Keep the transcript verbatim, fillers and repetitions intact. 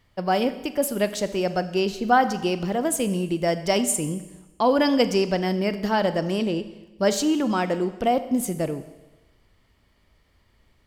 ವೈಯಕ್ತಿಕ ಸುರಕ್ಷತೆಯ ಬಗ್ಗೆ ಶಿವಾಜಿಗೆ ಭರವಸೆ ನೀಡಿದ ಜೈಸಿಂಗ್, ಔರಂಗಜೇಬನ ನಿರ್ಧಾರದ ಮೇಲೆ ವಶೀಲು ಮಾಡಲು ಪ್ರಯತ್ನಿಸಿದರು.